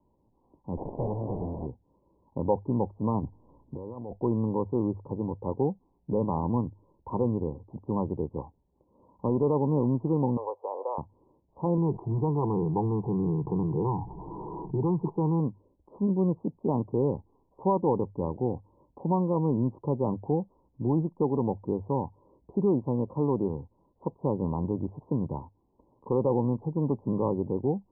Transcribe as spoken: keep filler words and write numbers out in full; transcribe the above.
식사를 한다든지 먹긴 먹지만 내가 먹고 있는 것을 의식하지 못하고 내 마음은 다른 일에 집중하게 되죠. 이러다 보면 음식을 먹는 것이 아니라 삶의 긴장감을 먹는 셈이 되는데요. 이런 식사는 충분히 씹지 않게 소화도 어렵게 하고 포만감을 인식하지 않고 무의식적으로 먹게 해서 필요 이상의 칼로리를 섭취하게 만들기 쉽습니다. 그러다 보면 체중도 증가하게 되고